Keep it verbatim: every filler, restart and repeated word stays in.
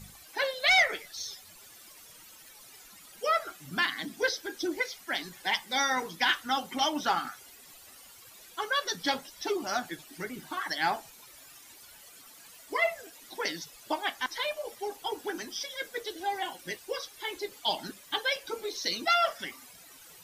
Hilarious! One man whispered to his friend, "That girl's got no clothes on." Another joked to her, "It's pretty hot out." When quizzed by a table full of women, she admitted her outfit was painted on and they could be seen laughing.